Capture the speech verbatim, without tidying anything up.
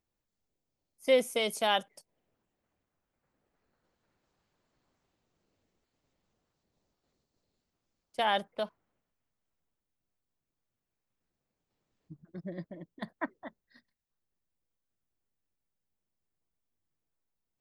Sì, sì, certo. Certo.